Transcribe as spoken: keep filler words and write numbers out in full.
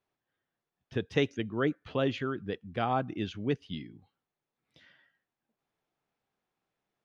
to take the great pleasure that God is with you.